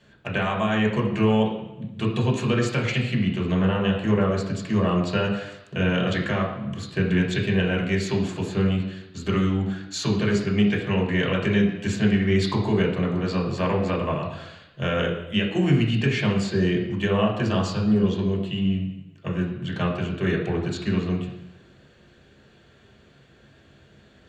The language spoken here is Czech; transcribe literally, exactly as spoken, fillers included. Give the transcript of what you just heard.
a dává jako do, do toho, co tady strašně chybí, to znamená nějakého realistického rámce a říká, prostě dvě třetiny energie jsou z fosilních zdrojů, jsou tady slibné technologie, ale ty, ty se nevyvíjejí skokově, to nebude za, za rok, za dva. Jakou vy vidíte šanci udělat ty zásadní rozhodnutí, a vy říkáte, že to je politický rozhodnutí?